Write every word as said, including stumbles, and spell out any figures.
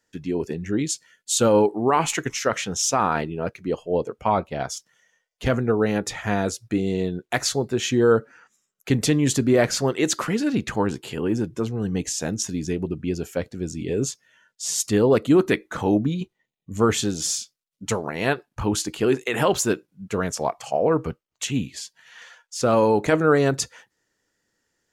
to deal with injuries. So roster construction aside, you know, that could be a whole other podcast. Kevin Durant has been excellent this year, continues to be excellent. It's crazy that he tore his Achilles. It doesn't really make sense that he's able to be as effective as he is. Still, like you looked at Kobe versus Durant post Achilles. It helps that Durant's a lot taller, but geez. So Kevin Durant,